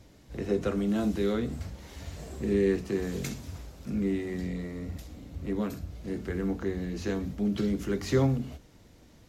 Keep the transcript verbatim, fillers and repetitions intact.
Es determinante hoy. Este, y, y bueno, esperemos que sea un punto de inflexión